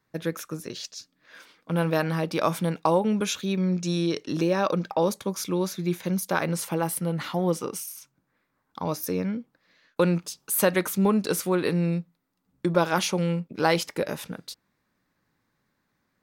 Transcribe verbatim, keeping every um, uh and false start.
Cedrics Gesicht. Und dann werden halt die offenen Augen beschrieben, die leer und ausdruckslos wie die Fenster eines verlassenen Hauses aussehen. Und Cedrics Mund ist wohl in Überraschung leicht geöffnet.